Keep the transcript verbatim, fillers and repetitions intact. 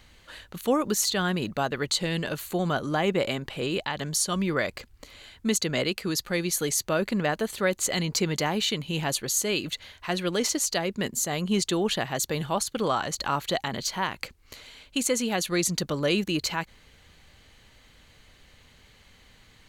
before it was stymied by the return of former Labor M P Adam Somyurek. Mister Medic, who has previously spoken about the threats and intimidation he has received, has released a statement saying his daughter has been hospitalised after an attack. He says he has reason to believe the attack